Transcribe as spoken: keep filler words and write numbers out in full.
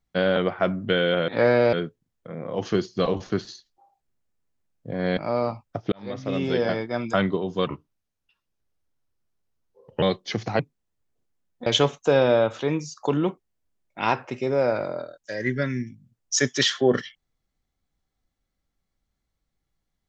أه بحب اه اوفيس ذا اوفيس. آه، افلام الحاجات مثلا دي زي آه، جامدة. هانج اوفر. شفت حاجه؟ شفت فريندز كله، قعدت كده تقريبا ست شهور.